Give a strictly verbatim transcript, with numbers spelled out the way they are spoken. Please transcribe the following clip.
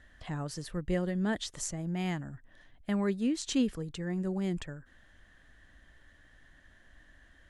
Houses were built in much the same manner, and were used chiefly during the winter.